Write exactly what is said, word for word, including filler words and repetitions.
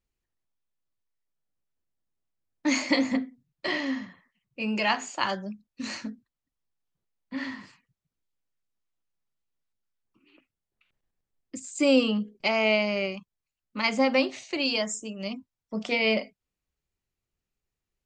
Engraçado. Sim, é, mas é bem fria, assim, né? Porque